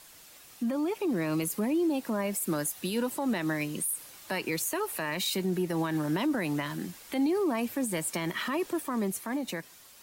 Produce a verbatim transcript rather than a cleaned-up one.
The living room is where you make life's most beautiful memories. But your sofa shouldn't be the one remembering them. The new life-resistant, high-performance furniture